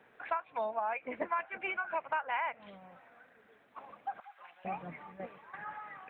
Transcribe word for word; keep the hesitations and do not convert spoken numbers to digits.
That's small, right? Imagine being on top of that ledge. Oh.